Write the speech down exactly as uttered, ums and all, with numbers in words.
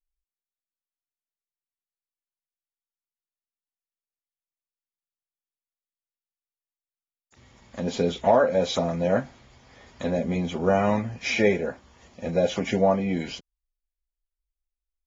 And it says R S on there, and that means round shader, and that's what you want to use.